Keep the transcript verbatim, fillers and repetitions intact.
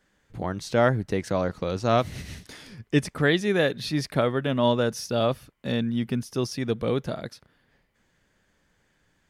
porn star who takes all her clothes off. It's crazy that she's covered in all that stuff and you can still see the Botox.